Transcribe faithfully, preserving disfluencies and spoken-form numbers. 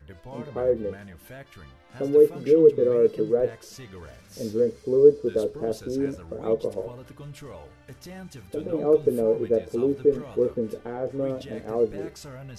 inspired me. Some ways to deal with it are to rest and drink fluids without caffeine or alcohol. Something else to note is that pollution worsens asthma and allergies.